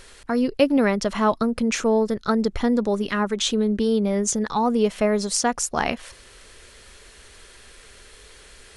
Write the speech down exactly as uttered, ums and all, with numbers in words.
Are you ignorant of how uncontrolled and undependable the average human being is in all the affairs of sex life?